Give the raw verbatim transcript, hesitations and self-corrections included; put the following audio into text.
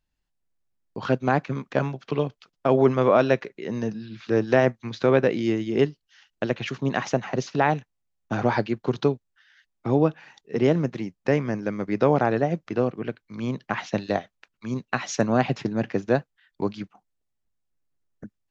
وخد معاه كم كم بطولات. اول ما بقى لك ان اللاعب مستواه بدأ ي- يقل، قال لك اشوف مين احسن حارس في العالم، هروح اجيب كورتوا. فهو ريال مدريد دايما لما بيدور على لاعب بيدور بيقول لك مين احسن لاعب، مين احسن واحد في المركز ده واجيبه.